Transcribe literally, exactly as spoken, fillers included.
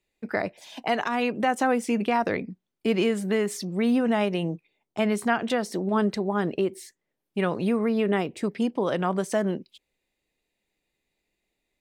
Okay. And I, that's how I see the gathering. It is this reuniting, and it's not just one to one. It's, you know, you reunite two people and all of a sudden